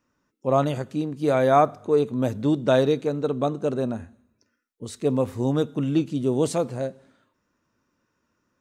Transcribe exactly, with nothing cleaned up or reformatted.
قرآن حکیم کی آیات کو ایک محدود دائرے کے اندر بند کر دینا ہے، اس کے مفہوم کلی کی جو وسعت ہے